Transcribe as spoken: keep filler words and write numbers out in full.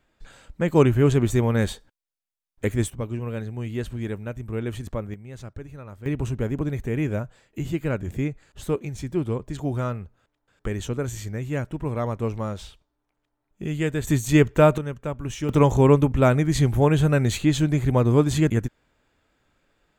Με κορυφαίους επιστήμονες. Έκθεση του Παγκόσμιου Οργανισμού Υγείας που διερευνά την προέλευση της πανδημίας απέτυχε να αναφέρει πως οποιαδήποτε νυχτερίδα είχε κρατηθεί στο Ινστιτούτο της Γουγάν. Περισσότερα στη συνέχεια του προγράμματός μας. Οι ηγέτες της τζι επτά των επτά πλουσιότερων χωρών του πλανήτη συμφώνησαν να ενισχύσουν την χρηματοδότηση για την